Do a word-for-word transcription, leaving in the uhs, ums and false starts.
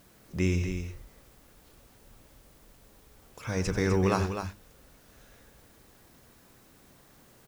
ดีใครจะไปรู้ล่ะ